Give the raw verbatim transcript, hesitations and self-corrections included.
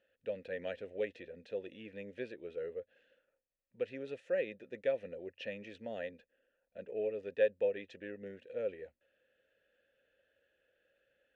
Dante might have waited until the evening visit was over, but he was afraid that the governor would change his mind and order the dead body to be removed earlier.